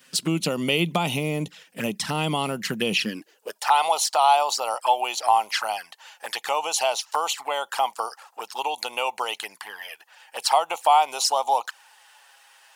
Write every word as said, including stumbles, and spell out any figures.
These boots are made by hand in a time-honored tradition with timeless styles that are always on trend. And Tecovas has first wear comfort with little to no break-in period. It's hard to find this level of